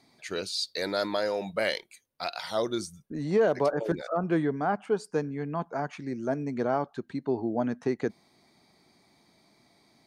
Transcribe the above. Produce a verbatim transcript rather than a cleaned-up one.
mattress and I'm my own bank. Uh, how does yeah but if it's that? under your mattress, then you're not actually lending it out to people who want to take it